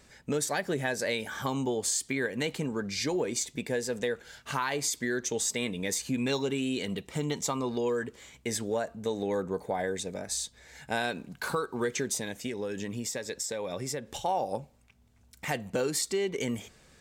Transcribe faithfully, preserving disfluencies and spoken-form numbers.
most likely has a humble spirit, and they can rejoice because of their high spiritual standing, as humility and dependence on the Lord is what the Lord requires of us. Um, Kurt Richardson, a theologian, he says it so well. He said, Paul had boasted in